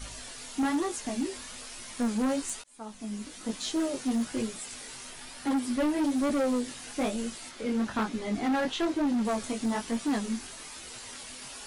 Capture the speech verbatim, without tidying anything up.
My husband, her voice softened, the chill increased, has very little faith in the continent, and our children have all taken after him.